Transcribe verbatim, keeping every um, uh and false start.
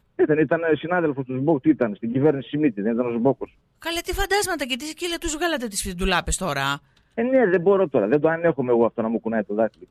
Ήταν, ήταν συνάδελφος του Σμπόκ, τι ήταν, στην κυβέρνηση Σιμίτη, δεν ήταν ο Σμπόκος. Καλά, τι φαντάσματα και τι σκύλα τους βγάλατε τις ντουλάπες τώρα. Ε, ναι, δεν μπορώ τώρα, δεν το ανέχομαι εγώ αυτό να μου κουνάει το δάχτυλο.